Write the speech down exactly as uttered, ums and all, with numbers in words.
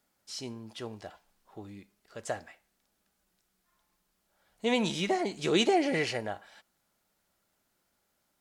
心中的呼吁和赞美。因为你一旦有一件事是什么呢？